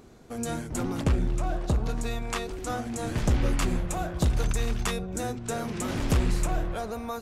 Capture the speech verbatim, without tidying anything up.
Чисто бip-бип, не дай мотись. Рядом